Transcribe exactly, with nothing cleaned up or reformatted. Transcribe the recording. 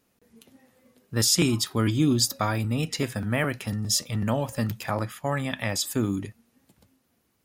The seeds were used by Native Americans in northern California as food.